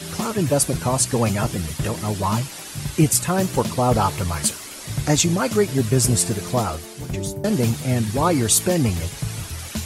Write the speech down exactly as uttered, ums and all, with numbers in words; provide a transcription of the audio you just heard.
Cloud investment costs going up and you don't know why? It's time for Cloud Optimizer. As you migrate your business to the cloud, what you're spending and why you're spending it